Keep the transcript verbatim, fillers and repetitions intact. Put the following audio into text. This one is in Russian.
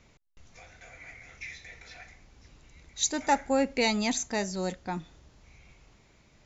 что такое пионерская зорька